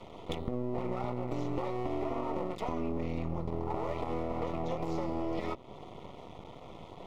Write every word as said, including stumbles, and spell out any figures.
I will strike down upon thee with great vengeance and fury.